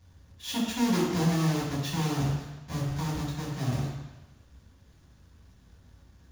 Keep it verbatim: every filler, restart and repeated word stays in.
She treated the man with the chair and pointed to her head.